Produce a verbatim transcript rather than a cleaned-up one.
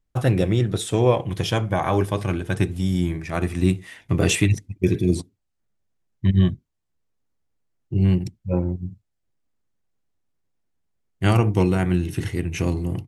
عامة جميل، بس هو متشبع أول الفترة اللي فاتت دي، مش عارف ليه ما بقاش فيه ناس كتير بتتوزن. مم. مم. يا رب والله يعمل اللي فيه الخير إن شاء الله.